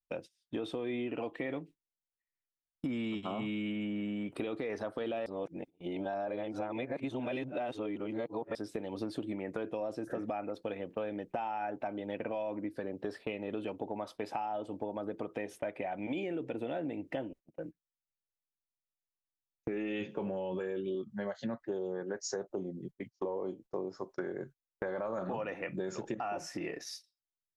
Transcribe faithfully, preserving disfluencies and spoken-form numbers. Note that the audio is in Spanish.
Yo soy rockero Ajá. y creo que esa fue la desorden y me organizamos hizo un maletazo y luego pues tenemos el surgimiento de todas estas bandas, por ejemplo, de metal, también el rock, diferentes géneros ya un poco más pesados, un poco más de protesta, que a mí en lo personal me encantan. Sí, como del, me imagino que Led Zeppelin y Pink Floyd y todo eso te, te agrada, Por ¿no? De ese ejemplo, tiempo. así es.